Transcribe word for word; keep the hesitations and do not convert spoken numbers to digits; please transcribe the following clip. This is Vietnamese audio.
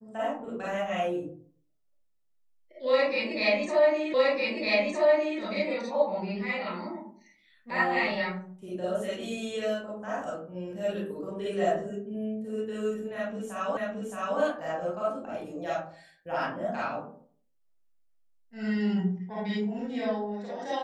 Tác mười ba ngày. Ôi thế thì ghé đi chơi đi, ôi thế thì ghé đi chơi đi, tớ biết nhiều chỗ ở Quảng Bình hay lắm. Ba Ờ, ngày à? thì tớ sẽ đi ờ, công tác ở ừ, theo lịch của công ty là thứ thứ tư thứ năm thứ sáu á, là tớ có thứ bảy chủ nhật rảnh nữa cậu. Ừ, Quảng Bình cũng nhiều chỗ chơi